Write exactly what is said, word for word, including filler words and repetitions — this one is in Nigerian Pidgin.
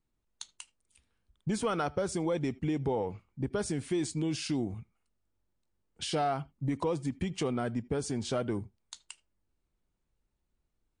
This one na person where they play ball. The person face no show. Sha, because the picture na the person shadow.